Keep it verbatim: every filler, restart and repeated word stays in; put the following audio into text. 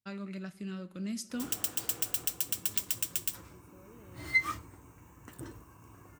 algo relacionado con esto.